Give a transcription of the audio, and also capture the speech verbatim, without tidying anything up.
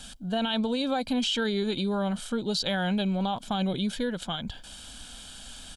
Then I believe I can assure you that you are on a fruitless errand and will not find what you fear to find.